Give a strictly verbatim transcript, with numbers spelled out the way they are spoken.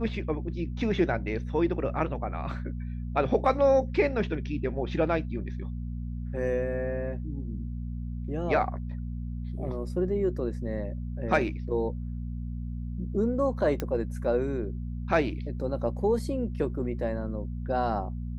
州、うち九州なんで、そういうところあるのかな。あの他の県の人に聞いても知らないって言うんですよ。へえ。うん、いや、いやあのそれで言うとですね、えー、はい。と運動会とかで使う、はい。えっと、なんか行進曲みたいなのが、